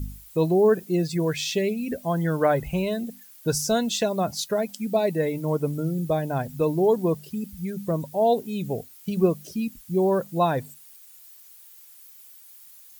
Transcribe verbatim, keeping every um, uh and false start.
The Lord is your shade on your right hand. The sun shall not strike you by day, nor the moon by night. The Lord will keep you from all evil. He will keep your life.